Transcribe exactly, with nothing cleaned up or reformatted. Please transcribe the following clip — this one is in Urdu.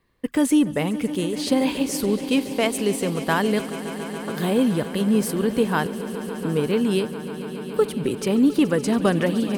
مرکزی بینک کے شرح سود کے فیصلے سے متعلق غیر یقینی صورتحال میرے لیے کچھ بے چینی کی وجہ بن رہی ہے۔